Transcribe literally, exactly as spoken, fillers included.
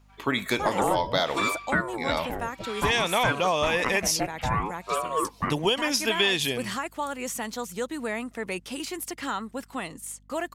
pretty good underdog battle. You know? Yeah, no, no, it's the women's division with high quality essentials you'll be wearing for vacations to come with Quince. Go to